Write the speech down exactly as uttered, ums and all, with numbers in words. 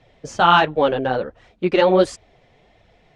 beside one another. You can almost